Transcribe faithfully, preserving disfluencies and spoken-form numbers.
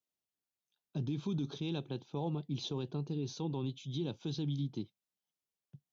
À défaut de créer la plateforme, il serait intéressant d'en étudier la faisabilité.